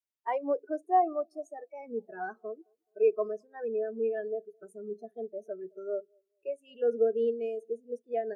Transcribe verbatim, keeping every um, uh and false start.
Hay mu- justo hay mucho cerca de mi trabajo, porque como es una avenida muy grande, pues pasa mucha gente, sobre todo que si los godines, que si los que llevan